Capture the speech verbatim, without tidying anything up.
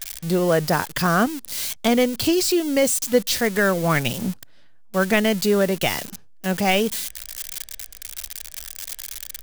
doula dot com. And in case you missed the trigger warning, we're going to do it again. Okay.